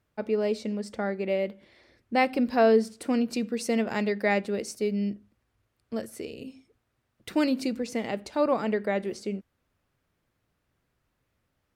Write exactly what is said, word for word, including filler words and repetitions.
population was targeted. That composed twenty-two percent of undergraduate student, let's see, twenty-two percent of total undergraduate student